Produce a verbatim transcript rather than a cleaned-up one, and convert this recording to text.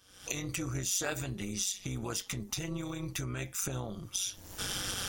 Into his seventies, he was continuing to make films.